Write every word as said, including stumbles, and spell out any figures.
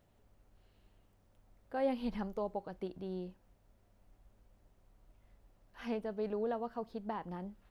ก็ยังเห็นทำตัวปกติดีใครจะไปรู้แล้วว่าเขาคิดแบบนั้น